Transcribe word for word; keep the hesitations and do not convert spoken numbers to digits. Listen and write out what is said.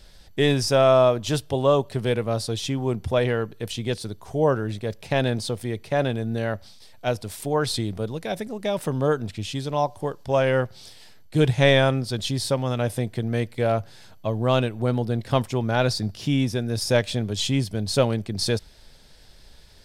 is uh, just below Kvitova, so she would play her if she gets to the quarters. You got Kenin, Sophia Kenin in there as the four seed. But look, I think look out for Mertens because she's an all-court player, good hands, and she's someone that I think can make uh, a run at Wimbledon. Comfortable. Madison Keys in this section, but she's been so inconsistent.